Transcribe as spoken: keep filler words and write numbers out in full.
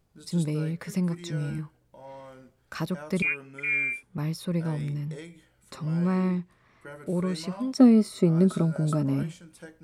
지금 매일 그 생각 중이에요. 가족들이 말소리가 없는 정말 오롯이 혼자일 수 있는 그런 공간에